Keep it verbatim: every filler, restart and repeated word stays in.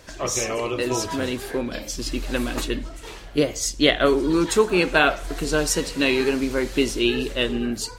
Okay, as many formats as you can imagine. Yes, yeah. We were talking about, because I said, you know, you're going to be very busy and